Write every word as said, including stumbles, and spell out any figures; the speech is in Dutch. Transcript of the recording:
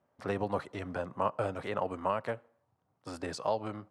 label nog één, band ma uh, nog één album maken. Dat is deze album.